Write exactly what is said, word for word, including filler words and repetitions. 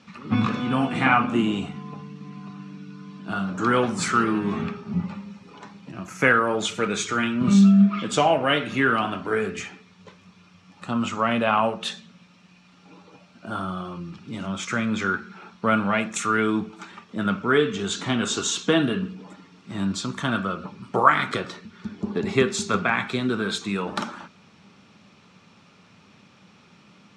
you don't have the uh, drilled through you know, ferrules for the strings. It's all right here on the bridge. Comes right out. Um, you know, strings are run right through, and the bridge is kind of suspended in some kind of a bracket that hits the back end of this deal.